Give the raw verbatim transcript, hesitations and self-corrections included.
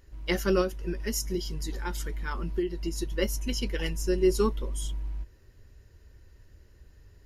Er verläuft im östlichen Südafrika und bildet die südwestliche Grenze Lesothos.